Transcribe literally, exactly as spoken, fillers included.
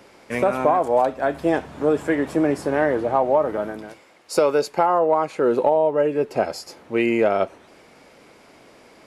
So that's probable. I, I can't really figure too many scenarios of how water got in there. So this power washer is all ready to test. We uh,